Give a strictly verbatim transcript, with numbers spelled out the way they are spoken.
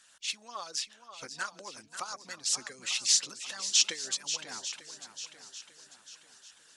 She was, but not more than five minutes ago she slipped downstairs and went out.